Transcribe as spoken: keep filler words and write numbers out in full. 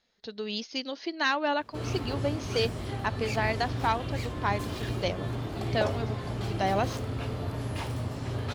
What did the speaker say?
tudo isso, e no final ela conseguiu vencer, apesar da falta do pai do filho dela. Então eu vou convidar ela sim.